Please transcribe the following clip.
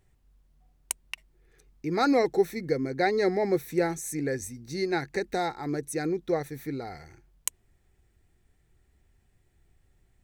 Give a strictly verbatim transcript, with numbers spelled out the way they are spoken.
Emmanuel Kofi Game ganye mɔmefia si le zi dzi na Keta Ametianutoa fifi la.